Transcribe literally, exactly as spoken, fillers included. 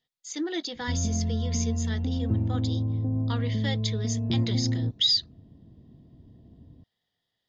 Similar devices for use inside the human body are referred to as endoscopes.